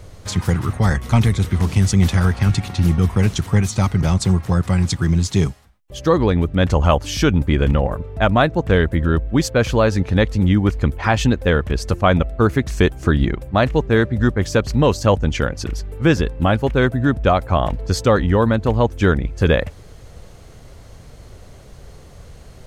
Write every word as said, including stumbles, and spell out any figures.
and credit required. Contact us before canceling entire account to continue bill credits or credit stop and balance and required finance agreement is due. Struggling with mental health shouldn't be the norm. At Mindful Therapy Group, we specialize in connecting you with compassionate therapists to find the perfect fit for you. Mindful Therapy Group accepts most health insurances. Visit mindful therapy group dot com to start your mental health journey today.